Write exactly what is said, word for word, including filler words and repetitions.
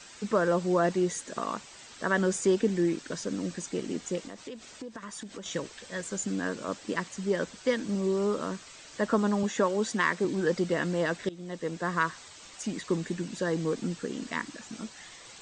eller hurtigst, og der var noget sækkeløb og sådan nogle forskellige ting, og det, det er bare super sjovt, altså sådan at, at blive aktiveret på den måde, og der kommer nogle sjove snakke ud af det der med at grine af dem, der har ti skumfiduser i munden på en gang og sådan noget.